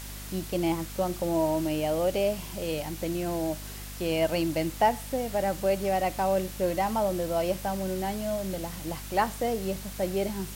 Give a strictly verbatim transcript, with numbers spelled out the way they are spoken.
y quienes actúan como mediadores eh, han tenido que reinventarse para poder llevar a cabo el programa, donde todavía estamos en un año donde las, las clases y estos talleres han